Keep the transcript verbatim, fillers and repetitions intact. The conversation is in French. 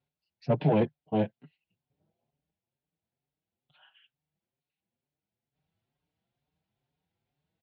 Ça pourrait, ouais.